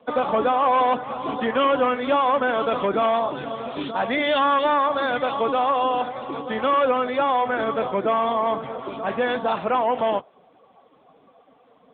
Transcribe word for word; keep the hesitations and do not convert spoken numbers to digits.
به خدا دین و دنیامه به خدا علی آقامه به خدا دین و دنیامه به خدا اگه زهرا ما